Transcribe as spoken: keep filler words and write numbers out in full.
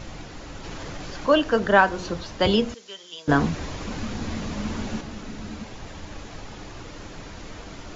Сколько градусов в столице Берлина?